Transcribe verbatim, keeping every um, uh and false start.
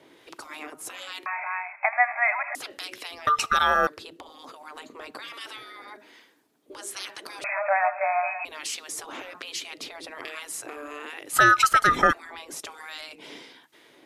going outside. And then the, which is a big thing on Twitter. People who were like, my grandmother was at the grocery store that day. You know, she was so happy. She had tears in her eyes. Uh, so just like a heartwarming story.